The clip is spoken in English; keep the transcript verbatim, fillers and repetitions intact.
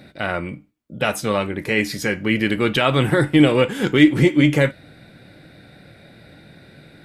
Um, that's no longer the case. She said, we did a good job on her. You know, we, we, we kept